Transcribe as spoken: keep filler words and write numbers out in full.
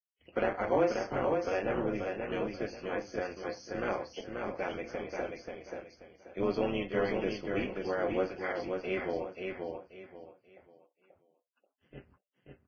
But I, I've always, I've always, but I never really, I never really just no sense of smell. If that makes any sense. It was only during this week where I wasn't actually able, able, able, able, able.